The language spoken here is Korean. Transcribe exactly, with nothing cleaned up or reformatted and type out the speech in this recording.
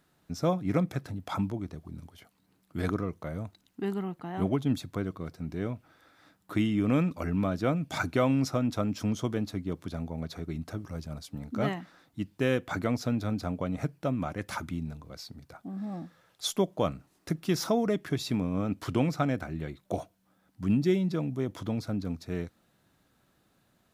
이런 패턴이 반복이 되고 있는 거죠. 왜 그럴까요? 왜 그럴까요? 요걸 좀 짚어야 될 것 같은데요. 그 이유는 얼마 전 박영선 전 중소벤처기업부 장관과 저희가 인터뷰를 하지 않았습니까? 네. 이때 박영선 전 장관이 했던 말에 답이 있는 것 같습니다. 어허. 수도권, 특히 서울의 표심은 부동산에 달려 있고 문재인 정부의 부동산 정책